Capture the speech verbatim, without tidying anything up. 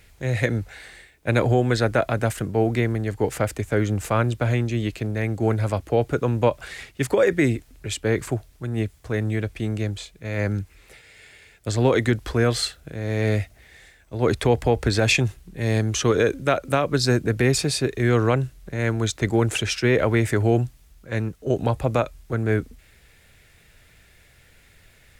Um, and at home is a, di- a different ball game, and you've got fifty thousand fans behind you. You can then go and have a pop at them, but you've got to be respectful when you play in European games. Um, there's a lot of good players, uh, a lot of top opposition. Um, so it, that that was the, the basis of our run, um, was to go and frustrate away from home and open up a bit when we